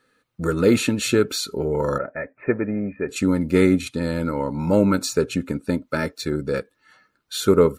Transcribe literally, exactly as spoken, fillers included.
relationships or activities that you engaged in or moments that you can think back to that sort of